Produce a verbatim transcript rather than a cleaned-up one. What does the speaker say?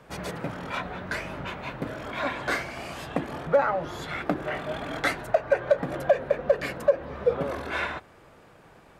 Bounce.